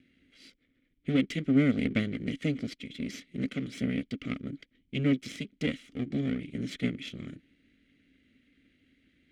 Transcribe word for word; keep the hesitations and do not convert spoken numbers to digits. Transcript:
who had temporarily abandoned their thankless duties in the commissariat department in order to seek death or glory in the skirmish line.